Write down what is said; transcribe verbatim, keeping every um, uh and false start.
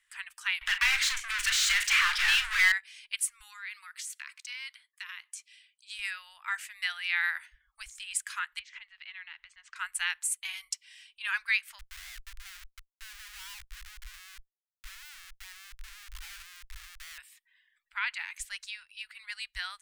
kind of client. But I actually think there's a shift happening yeah. where it's more and more expected that you are familiar with these con- these kinds of internet business concepts, and you know, I'm grateful. Projects like you, you can really build